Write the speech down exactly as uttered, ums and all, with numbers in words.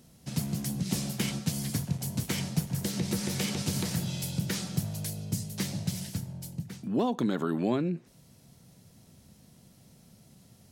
Welcome, everyone.